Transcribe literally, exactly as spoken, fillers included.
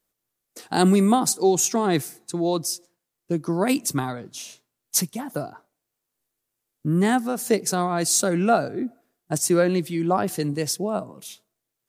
And we must all strive towards the great marriage together. Never fix our eyes so low as to only view life in this world,